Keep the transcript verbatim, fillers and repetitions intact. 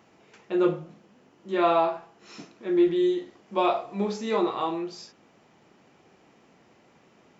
and the ya and maybe but mostly on the arms